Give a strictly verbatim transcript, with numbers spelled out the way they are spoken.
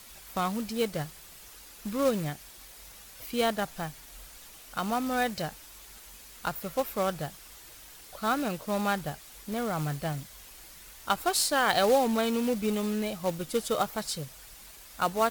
fa hodie da bronya fiadapa amamre da afefoforo da Kwame Nkrumah da ne Ramadan afasha ewo oman no mu binom ne hobechocho afache abo